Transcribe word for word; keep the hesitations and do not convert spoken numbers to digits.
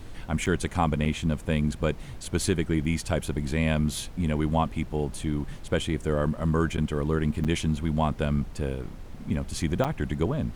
I'm sure it's a combination of things, but specifically these types of exams, you know, we want people to, especially if there are emergent or alerting conditions, we want them to, you know, to see the doctor, to go in.